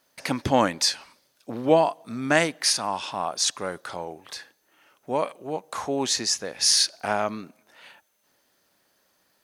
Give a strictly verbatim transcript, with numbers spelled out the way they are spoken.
Second point, what makes our hearts grow cold? What what causes this? Um,